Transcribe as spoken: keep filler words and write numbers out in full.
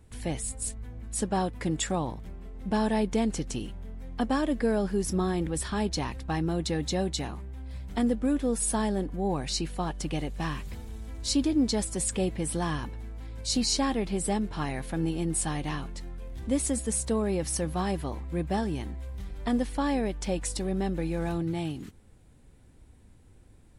fists. It's about control, about identity, about a girl whose mind was hijacked by Mojo Jojo, and the brutal silent war she fought to get it back. She didn't just escape his lab, she shattered his empire from the inside out. This is the story of survival, rebellion, and the fire it takes to remember your own name.